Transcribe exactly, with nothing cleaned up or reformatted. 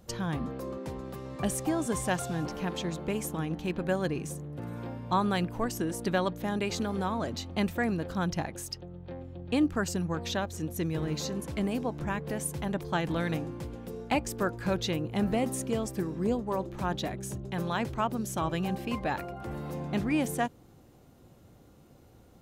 time. A skills assessment captures baseline capabilities. Online courses develop foundational knowledge and frame the context. In-person workshops and simulations enable practice and applied learning. Expert coaching embeds skills through real-world projects and live problem solving and feedback, and reassess